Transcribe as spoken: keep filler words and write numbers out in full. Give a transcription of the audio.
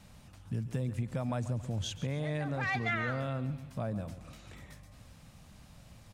Ele tem que ficar mais na Afonso Pena, Floriano. Vai não.